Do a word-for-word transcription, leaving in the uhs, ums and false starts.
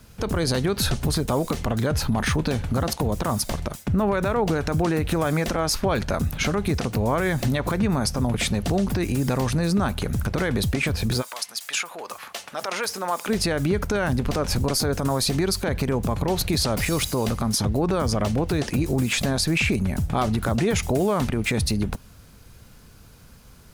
Это произойдет после того, как продлят маршруты городского транспорта. Новая дорога – это более километра асфальта, широкие тротуары, необходимые остановочные пункты и дорожные знаки, которые обеспечат безопасность пешеходов. На торжественном открытии объекта депутат Горсовета Новосибирска Кирилл Покровский сообщил, что до конца года заработает и уличное освещение, а в декабре школа при участии депутатов